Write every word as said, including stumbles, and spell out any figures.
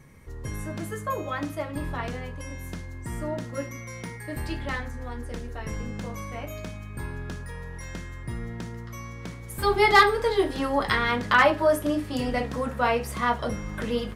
So this is for one seventy-five and I think it's so good. fifty grams and one seventy-five, I think perfect. So we are done with the review, and I personally feel that Good Vibes have a great